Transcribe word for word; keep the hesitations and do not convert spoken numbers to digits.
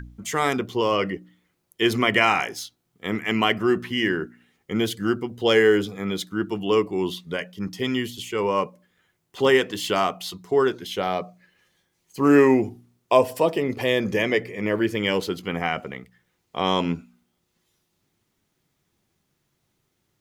I'm trying to plug is my guys and, and my group here, and this group of players and this group of locals that continues to show up, play at the shop, support at the shop through a fucking pandemic and everything else that's been happening. Um,